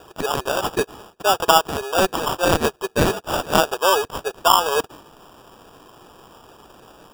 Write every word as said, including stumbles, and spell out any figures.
you know, that's to talk about the legislative debate, not the votes, the knowledge